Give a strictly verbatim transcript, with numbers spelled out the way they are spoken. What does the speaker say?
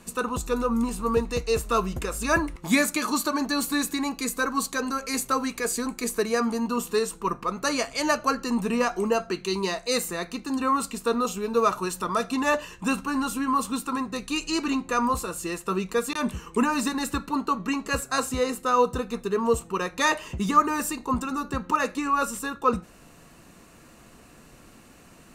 estar buscando mismamente esta ubicación. Y es que justamente ustedes tienen que estar buscando esta ubicación que estarían viendo ustedes por pantalla, en la cual tendría una pequeña S. Aquí tendríamos que estarnos subiendo bajo esta máquina. Después nos subimos justamente aquí y brincamos hacia esta ubicación. Una vez en este punto brincas hacia esta otra que tenemos por acá. Y ya una vez encontrándote por aquí vas a hacer cualquier